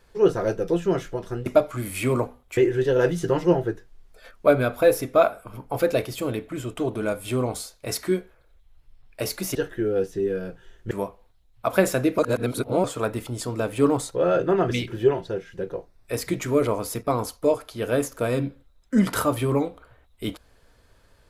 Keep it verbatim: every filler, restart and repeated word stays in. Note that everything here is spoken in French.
Ça reste d'attention, hein, je suis pas en train de... C'est pas plus violent. Mais, je veux dire, la vie, c'est dangereux, en fait. Ouais, mais après, c'est pas... En fait, la question, elle est plus autour de la violence. Est-ce que... Est-ce que c'est... dire que euh, c'est... Euh... Mais... Tu vois. Après, ça dépend sur la définition de la violence. Ouais, non, non, mais, mais c'est plus violent, ça, je suis d'accord. Est-ce que, tu vois, genre, c'est pas un sport qui reste quand même ultra violent et